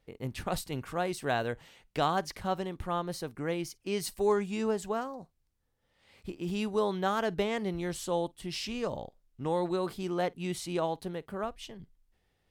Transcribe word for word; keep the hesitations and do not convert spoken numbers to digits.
and trust in Christ rather, God's covenant promise of grace is for you as well. He, he will not abandon your soul to Sheol, nor will he let you see ultimate corruption.